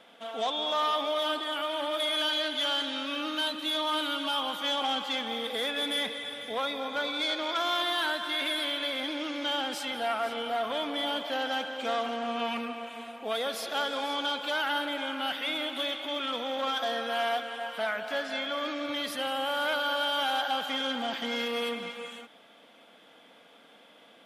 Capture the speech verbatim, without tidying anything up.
والله يدعو إلى الجنة والمغفرة بإذنه ويبين آياته للناس لعلهم يتذكرون ويسألونك عن المحيض قل هو أذى فاعتزلوا النساء في المحيض